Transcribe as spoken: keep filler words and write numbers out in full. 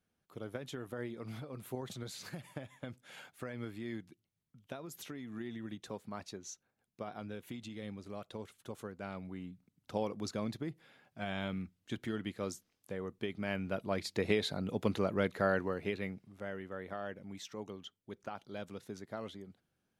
Could I venture a very un- unfortunate frame of view? That was three really, really tough matches, but and the Fiji game was a lot tough, tougher than we thought it was going to be, um, just purely because they were big men that liked to hit, and up until that red card were hitting very, very hard, and we struggled with that level of physicality. And